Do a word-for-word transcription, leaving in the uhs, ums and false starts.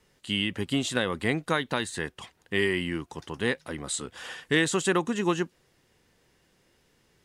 北京市内は厳戒態勢ということであります。えー、そしてろくじごじゅっ